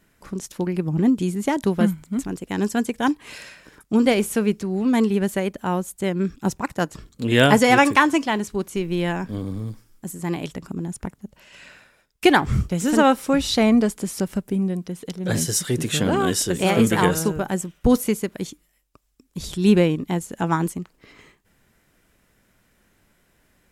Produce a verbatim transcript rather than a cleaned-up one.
Kunstvogel gewonnen dieses Jahr. Du warst mhm. zwanzig einundzwanzig dran. Und er ist so wie du, mein lieber Said, aus, dem, aus Bagdad. Ja, also er war ein ganz ein kleines Wuzi, wie er, mhm. also seine Eltern kommen aus Bagdad. Genau. Das ist aber voll schön, dass das so ein verbindendes Element ist. Das ist richtig schön. Ja, ist er ist auch super. Also Bussi, ich, ich liebe ihn. Er ist ein Wahnsinn.